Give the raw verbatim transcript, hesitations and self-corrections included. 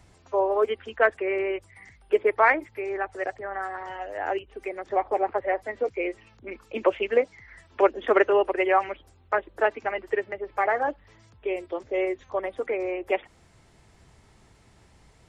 Oye, chicas, que, que sepáis que la Federación ha, ha dicho que no se va a jugar la fase de ascenso, que es imposible, por, sobre todo porque llevamos prácticamente tres meses paradas, que entonces con eso que... que